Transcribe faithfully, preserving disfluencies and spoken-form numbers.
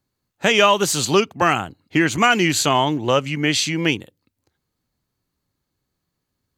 Hey, y'all, this is Luke Bryan. Here's my new song, Love You, Miss You, Mean It.